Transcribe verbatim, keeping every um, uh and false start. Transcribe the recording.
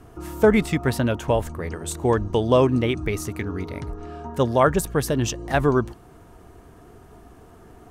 thirty-two percent of twelfth graders scored below N A E P Basic in reading, the largest percentage ever reported.